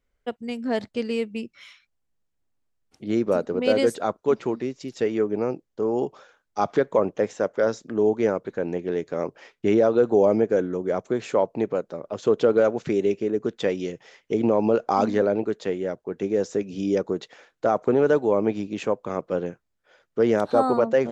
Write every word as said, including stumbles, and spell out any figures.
अपने घर के लिए भी। यही बात है, बता, मेरे अगर आपको छोटी चीज चाहिए होगी ना, तो आपका कॉन्टेक्ट, आपके पास लोग हैं यहाँ पे करने के लिए काम। यही अगर गोवा में कर लोगे, आपको एक शॉप नहीं पता। अब सोचो अगर आपको फेरे के लिए कुछ चाहिए, एक नॉर्मल आग जलाने कुछ चाहिए आपको, ठीक है, ऐसे घी या कुछ, तो आपको नहीं पता गोवा में घी की शॉप कहाँ पर है। तो यहाँ पे आपको हाँ, पता है एक